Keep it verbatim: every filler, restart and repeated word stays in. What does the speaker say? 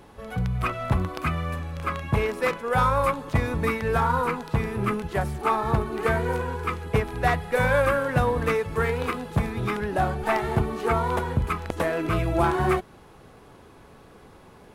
Is it wrong to belong to just one girl? If that girl only brings to you love and joy, tell me why.